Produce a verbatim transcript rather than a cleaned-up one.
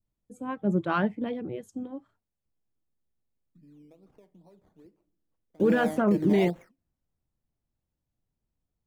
gesagt. Also Dahl vielleicht am ehesten noch. Hm, dann ist das ein Holzweg. Dann Oder Ja, Sam, nee, genau.